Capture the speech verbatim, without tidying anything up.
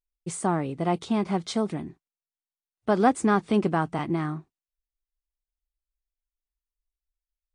sorry that I can't have children. But let's not think about that now.